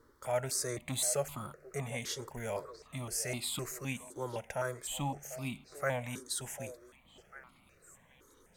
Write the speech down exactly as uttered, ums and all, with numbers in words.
How to say to suffer in Haitian Creole? You will say souffrir. One more time, souffrir. Finally, souffrir.